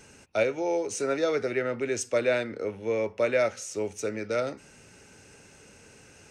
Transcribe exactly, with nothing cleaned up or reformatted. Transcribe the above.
А его сыновья в это время были с полями, в полях с овцами, да.